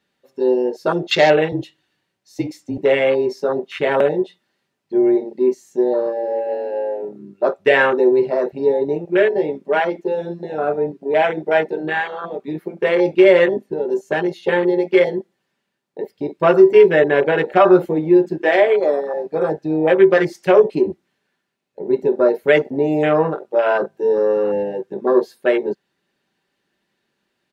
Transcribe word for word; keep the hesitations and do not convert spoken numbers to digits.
the Song Challenge, sixty day Song Challenge during this uh, lockdown that we have here in England, in Brighton. I mean, we are in Brighton now, a beautiful day again, so the sun is shining again. Let's keep positive, and I've got a cover for you today. I'm gonna do Everybody's Talking, written by Fred Neil, about the, the most famous